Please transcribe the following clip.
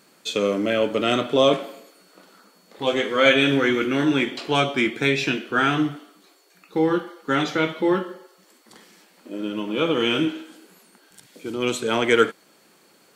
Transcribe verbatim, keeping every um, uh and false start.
So male banana plug. Plug it right in where you would normally plug the patient ground cord, ground strap cord. And then on the other end, you'll notice the alligator